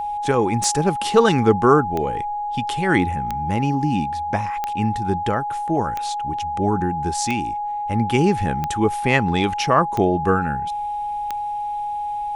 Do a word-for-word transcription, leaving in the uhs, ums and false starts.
So instead of killing the bird boy, he carried him many leagues back into the dark forest which bordered the sea, and gave him to a family of charcoal burners.